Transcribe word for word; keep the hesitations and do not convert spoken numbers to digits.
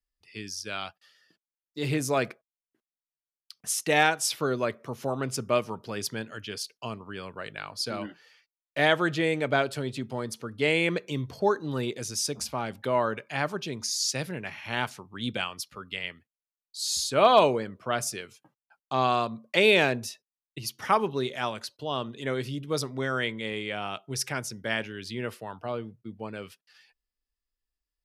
his uh, his like stats for like performance above replacement are just unreal right now. So mm-hmm. averaging about twenty-two points per game. Importantly, as a six five guard, averaging seven and a half rebounds per game. So impressive. Um, and he's probably Alex Plum. You know, if he wasn't wearing a uh, Wisconsin Badgers uniform, probably be one of